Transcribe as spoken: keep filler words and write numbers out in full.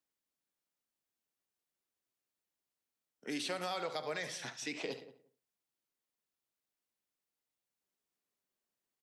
Y yo no hablo japonés, así que...